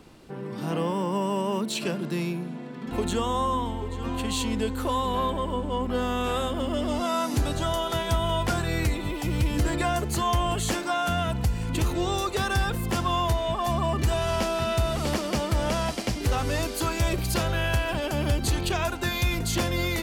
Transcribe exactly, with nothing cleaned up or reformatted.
حراج کرده ای کجا کشیده کارم به جا نیاوری دگر تو عاشقت که خو گرفته بادم غم تو یک تنه چه کرده این چنین